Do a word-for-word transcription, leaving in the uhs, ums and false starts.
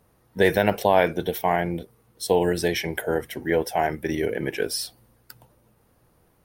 They then applied the defined solarization curve to real-time video images.